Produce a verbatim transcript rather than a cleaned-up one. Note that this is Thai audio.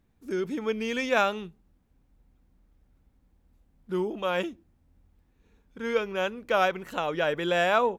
ซื้อพิมพ์วันนี้หรือยังรู้ไหมเรื่องนั้นกลายเป็นข่าวใหญ่ไปแล้ว